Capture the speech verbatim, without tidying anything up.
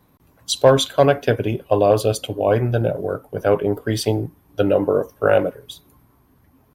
Sparse connectivity allows us to widen the network without increasing the number of parameters.